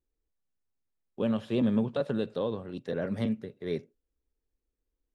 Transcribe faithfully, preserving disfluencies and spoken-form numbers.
Bueno, sí, a mí me gusta hacer de todo, literalmente, de